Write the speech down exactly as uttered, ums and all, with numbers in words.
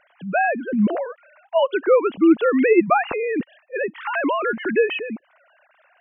bags, and more. All Tecovas boots are made by hand in a time-honored tradition.